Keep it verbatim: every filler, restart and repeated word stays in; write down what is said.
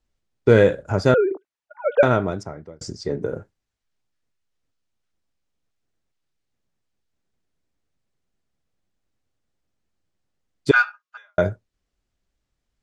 对，好像好像还蛮长一段时间的。就